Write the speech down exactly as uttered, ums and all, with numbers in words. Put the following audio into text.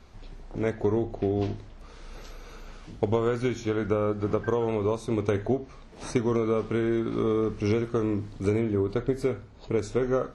neku ruku obavezujući, jeli, da, da, da probamo da osvojimo taj kup. Sigurno da pri, priželjkujem zanimljive utakmice, pre svega,